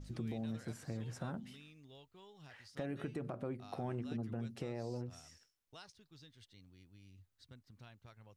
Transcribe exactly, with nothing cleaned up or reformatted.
muito bom nessa série, sabe? Terry Crews tem um papel icônico nas Branquelas.